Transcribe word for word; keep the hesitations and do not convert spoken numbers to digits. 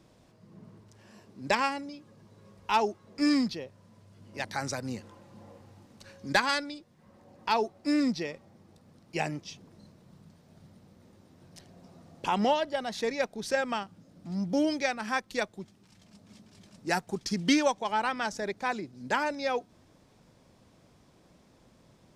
ndani au nje ya Tanzania, ndani au nje ya nchi. Pamoja na sheria kusema mbunge ana haki ya, ku, ya kutibiwa kwa gharama ya serikali ndani au